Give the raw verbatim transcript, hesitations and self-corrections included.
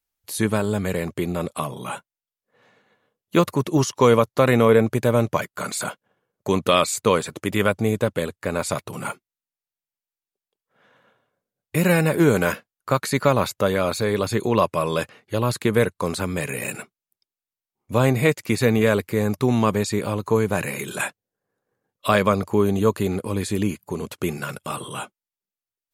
syvällä merenpinnan alla. Jotkut uskoivat tarinoiden pitävän paikkansa, kun taas toiset pitivät niitä pelkkänä satuna. Eräänä yönä kaksi kalastajaa seilasi ulapalle ja laski verkkonsa mereen. Vain hetki sen jälkeen tumma vesi alkoi väreillä, aivan kuin jokin olisi liikkunut pinnan alla.